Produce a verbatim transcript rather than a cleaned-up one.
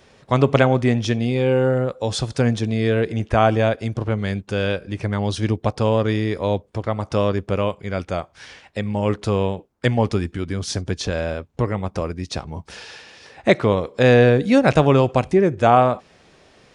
Quando parliamo di engineer o software engineer in Italia impropriamente li chiamiamo sviluppatori o programmatori, però in realtà è molto, è molto di più di un semplice programmatore, diciamo. Ecco, eh, io in realtà volevo partire da